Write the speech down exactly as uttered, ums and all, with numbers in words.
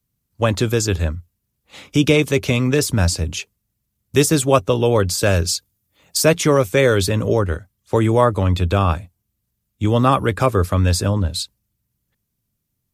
went to visit him. He gave the king this message: "This is what the Lord says. Set your affairs in order, for you are going to die. You will not recover from this illness."